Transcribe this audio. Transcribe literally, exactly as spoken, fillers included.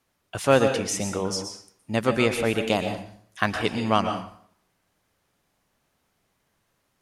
A further two singles, Never Be Afraid Again and Hit and Run.